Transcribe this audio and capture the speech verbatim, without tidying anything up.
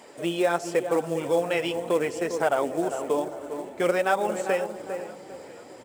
día se promulgó un edicto de César Augusto que ordenaba un censo